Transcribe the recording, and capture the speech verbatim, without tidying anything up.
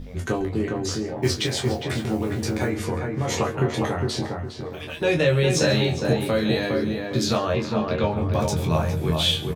with gold ears. It's just what people are willing to pay for it, much like cryptocurrency. I know there is a portfolio design called the Golden Butterfly, which